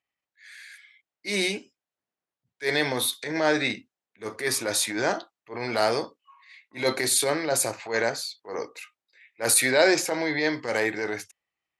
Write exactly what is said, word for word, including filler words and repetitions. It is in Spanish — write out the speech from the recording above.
Y tenemos en Madrid lo que es la ciudad, por un lado, y lo que son las afueras, por otro. La ciudad está muy bien para ir de restaurante.